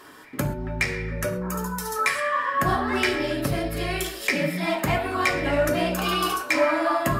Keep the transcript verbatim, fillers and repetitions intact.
What we need to do is let everyone know we're equal.